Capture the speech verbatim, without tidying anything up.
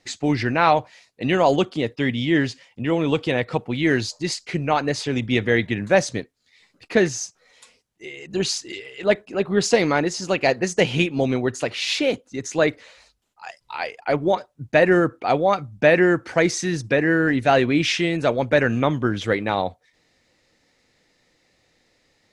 exposure now, and you're not looking at thirty years and you're only looking at a couple years, this could not necessarily be a very good investment, because there's like, like we were saying, man, this is like, a, this is the hate moment where it's like, shit. It's like, I, I, I want better, I want better prices, better evaluations. I want better numbers right now.